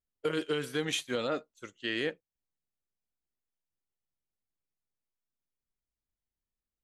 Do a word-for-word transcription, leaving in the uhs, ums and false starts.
Ö- özlemiş diyor ha Türkiye'yi.